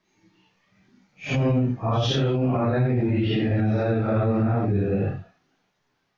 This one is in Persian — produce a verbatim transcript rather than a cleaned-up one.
چون عاشق اون آدمی بودی که به نظر فرار نبوده،